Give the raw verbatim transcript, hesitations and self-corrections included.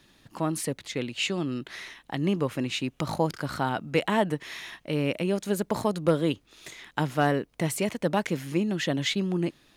קונספט של עישון, אני באופן אישי פחות ככה בעד, היות וזה פחות בריא. אבל תעשיית הטבק הבינו שאנשים